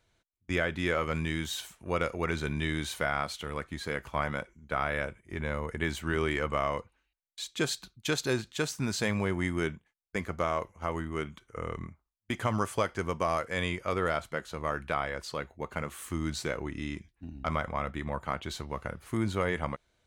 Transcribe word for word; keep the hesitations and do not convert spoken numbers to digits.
the idea of a news, what what is a news fast, or like you say, a climate diet, you know, it is really about just just as just in the same way we would think about how we would um, become reflective about any other aspects of our diets, like what kind of foods that we eat. Mm. I might want to be more conscious of what kind of foods I eat, how much